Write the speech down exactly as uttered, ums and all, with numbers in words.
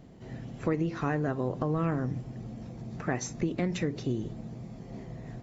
For the high-level alarm, press the Enter key.